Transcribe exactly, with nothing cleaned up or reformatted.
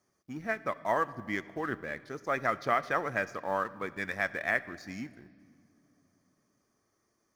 He had the arm to be a quarterback, just like how Josh Allen has the arm, but didn't have the accuracy either.